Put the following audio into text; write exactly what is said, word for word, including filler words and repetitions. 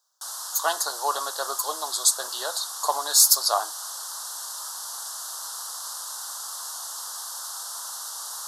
Frankl wurde mit der Begründung suspendiert, Kommunist zu sein.